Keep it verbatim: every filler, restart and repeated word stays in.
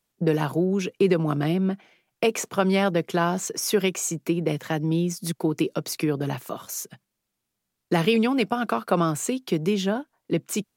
de la Rouge et de moi-même, ex-première de classe surexcitée d'être admise du côté obscur de la force. La réunion n'est pas encore commencée que déjà, le petit